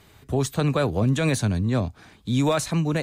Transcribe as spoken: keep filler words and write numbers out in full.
보스턴과의 원정에서는요. 이와 삼분의